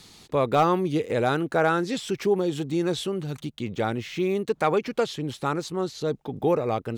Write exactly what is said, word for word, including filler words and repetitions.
پٲغام یہِ اعلان کران زِ سُہ چھُ معیز الدینٕ سُنٛد حٔقیٖقی جانشین تہٕ تَوَے چھُ تس ہندوستانس منٛز سٲبقہٕ غور علاقن